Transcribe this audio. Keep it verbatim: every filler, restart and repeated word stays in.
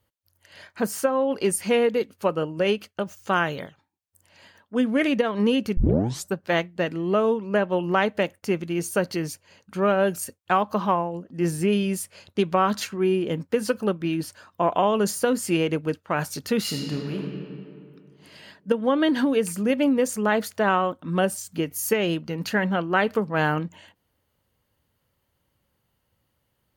Her soul is headed for the lake of fire. We really don't need to discuss the fact that low-level life activities such as drugs, alcohol, disease, debauchery, and physical abuse are all associated with prostitution, do we? The woman who is living this lifestyle must get saved and turn her life around